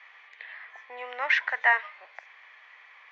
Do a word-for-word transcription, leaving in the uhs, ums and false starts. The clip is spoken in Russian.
Немножко, да.